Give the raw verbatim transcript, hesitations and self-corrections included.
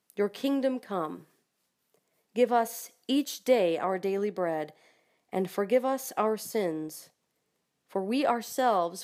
Your kingdom come. Give us each day our daily bread, and forgive us our sins, for we ourselves